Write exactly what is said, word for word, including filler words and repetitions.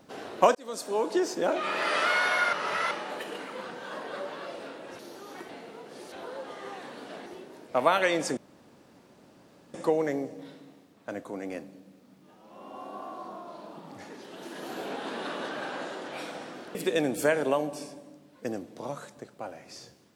Houdt u van sprookjes? Ja? Er waren eens een koning en een koningin. Leefde in een ver land in een prachtig paleis.